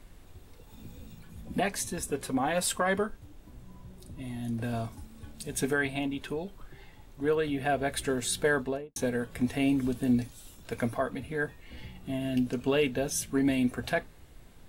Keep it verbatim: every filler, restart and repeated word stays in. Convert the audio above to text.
Next is the Tamiya Scriber, and uh, it's a very handy tool. Really, you have extra spare blades that are contained within the compartment here, and the blade does remain protect